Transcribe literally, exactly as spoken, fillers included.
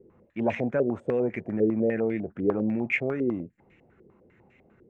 y la gente abusó de que tenía dinero y le pidieron mucho y,